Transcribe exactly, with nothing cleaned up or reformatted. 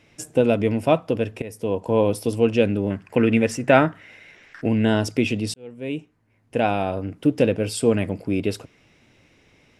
L'abbiamo fatto perché sto, co- sto svolgendo con l'università una specie di survey tra tutte le persone con cui riesco